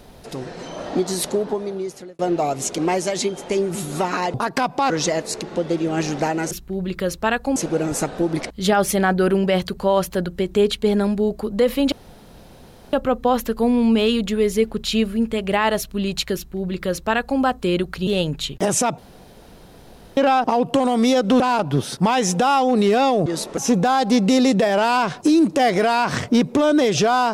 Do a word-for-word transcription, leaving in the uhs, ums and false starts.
Me desculpa o ministro Lewandowski, mas a gente tem vários projetos que poderiam ajudar nas públicas para a segurança pública. Já o senador Humberto Costa, do P T de Pernambuco, defende a proposta como um meio de o executivo integrar as políticas públicas para combater o crime. Essa a autonomia dos estados, mas da União, a capacidade de liderar, integrar e planejar